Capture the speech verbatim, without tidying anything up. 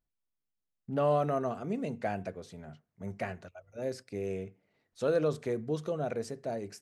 No, no, no, a mí me encanta cocinar, me encanta. La verdad es que soy de los que busca una receta